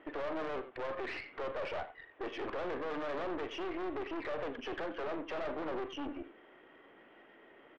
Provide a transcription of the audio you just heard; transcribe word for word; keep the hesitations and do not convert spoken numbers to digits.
oamenilor poate și tot așa. Deci, într-adevăr, noi luăm decizii, de fiecare dată încercăm să luăm cea mai bună decizie.